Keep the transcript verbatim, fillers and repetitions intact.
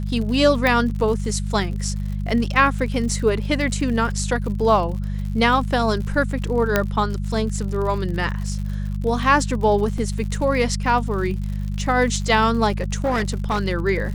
He wheeled round both his flanks, and the Africans who had hitherto not struck a blow now fell in perfect order upon the flanks of the Roman mass, while Hasdrubal with his victorious cavalry charged down like a torrent upon their rear.